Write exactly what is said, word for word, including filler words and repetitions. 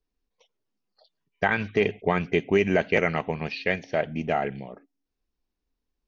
Tante quante quella che erano a conoscenza di Dalmor.